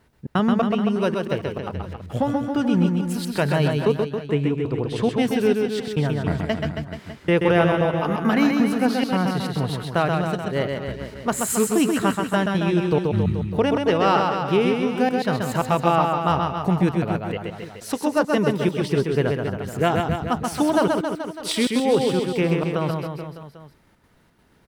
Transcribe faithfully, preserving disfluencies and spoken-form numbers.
ナンバリングができたりとか、本当にみっつしかないぞっていうことを証明する仕組みなんですね。で、これあの、あんまり難しい話しても仕方ありませんので、まあ、すごい簡単に言うと、これまではゲーム会社のサーバー、まあ、コンピューターがあって、そこが全部記憶してるだけだったんですが、まあ、そうなると、中央集権型の